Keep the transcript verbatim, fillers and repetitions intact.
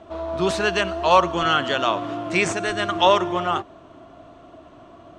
दूसरे दिन और गुनाह जलाओ, तीसरे दिन और गुनाह।